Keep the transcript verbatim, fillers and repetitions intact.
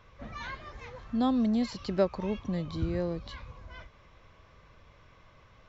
нам мне за тебя крупно делать